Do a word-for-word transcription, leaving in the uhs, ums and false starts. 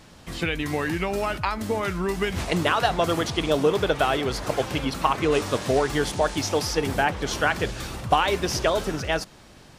anymore. You know what? I'm going Ruben. And now that Mother Witch getting a little bit of value as a couple piggies populate the board here. Sparky still sitting back, distracted by the skeletons as